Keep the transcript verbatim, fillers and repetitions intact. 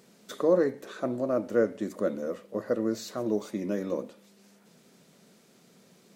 Sgorid hanfon adref dydd Gwener oherwydd salwch un aelod.